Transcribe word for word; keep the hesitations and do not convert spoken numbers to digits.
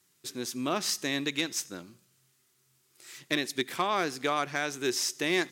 must stand against them. And it's because God has this stance